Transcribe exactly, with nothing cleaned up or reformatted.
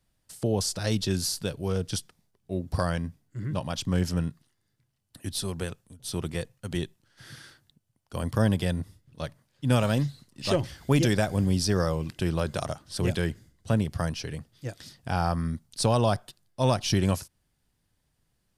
four stages that were just all prone, mm-hmm. not much movement, you'd sort of be, sort of get a bit going prone again. Like, you know what I mean? Sure. Like we yep. do that when we zero or do load data. So yep. we do plenty of prone shooting. Yeah. Um, so I like I like shooting off